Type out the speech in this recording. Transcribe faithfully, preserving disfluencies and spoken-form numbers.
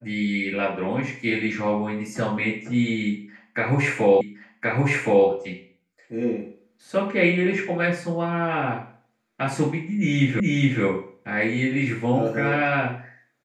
de ladrões que eles roubam inicialmente carros fortes, carros fortes. Hum. Só que aí eles começam a, a subir de nível, nível. Aí eles vão Aham. para